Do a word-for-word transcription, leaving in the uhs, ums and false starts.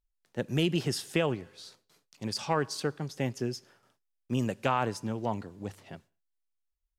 that maybe his failures and his hard circumstances mean that God is no longer with him.